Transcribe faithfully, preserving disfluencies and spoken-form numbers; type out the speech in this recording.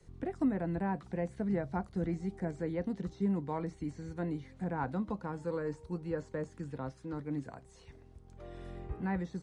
Prekomeran rad predstavlja faktor rizika za jednu trećinu bolesti izazvanih radom, pokazala je studija Svetske zdravstvene organizacije. Najviše